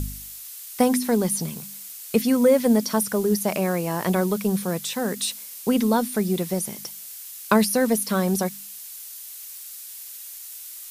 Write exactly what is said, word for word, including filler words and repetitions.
Thanks for listening. If you live in the Tuscaloosa area and are looking for a church, we'd love for you to visit. Our service times are